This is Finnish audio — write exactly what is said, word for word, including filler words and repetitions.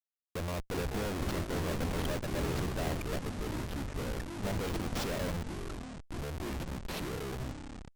Ja mä ajattelin, että luovuuden pohjalta me ajattelin sitä, että mahdollisuuksia on.